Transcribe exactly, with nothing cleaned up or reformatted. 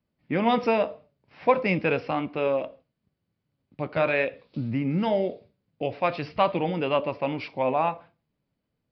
E o nuanță foarte interesantă pe care, din nou, o face statul român, de data asta nu școala,